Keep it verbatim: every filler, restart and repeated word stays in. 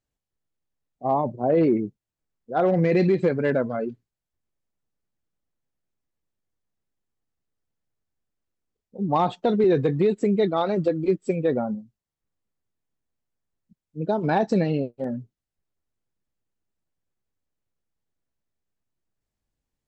हाँ भाई। यार वो मेरे भी फेवरेट है भाई। वो मास्टर भी है, जगजीत सिंह के गाने, जगजीत सिंह के गाने। इनका मैच नहीं है।